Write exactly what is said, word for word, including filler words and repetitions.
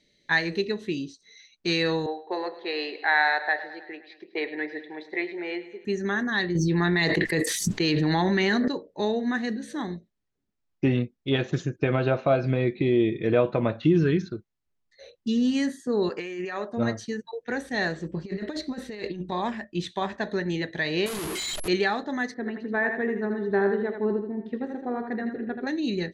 Aí o que que eu fiz? Eu coloquei a taxa de cliques que teve nos últimos três meses e fiz uma análise de uma métrica se teve um aumento ou uma redução. Sim. E esse sistema já faz meio que. Ele automatiza isso? Isso, ele Ah, automatiza o processo, porque depois que você impor- exporta a planilha para ele, ele automaticamente vai atualizando os dados de acordo com o que você coloca dentro da planilha.